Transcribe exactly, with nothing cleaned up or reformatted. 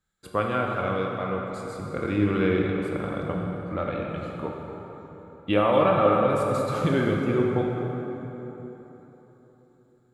España, el jarabe de palo, pues es imperdible, o sea, era muy popular allá en México. Y ahora la verdad es que estoy divertido un poco